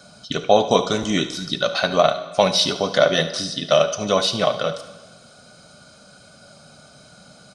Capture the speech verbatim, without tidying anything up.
也包括根据自己的判断放弃或改变自己的宗教信仰的。